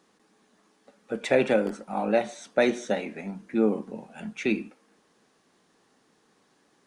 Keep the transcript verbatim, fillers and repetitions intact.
Potatoes are less space-saving, durable, and cheap.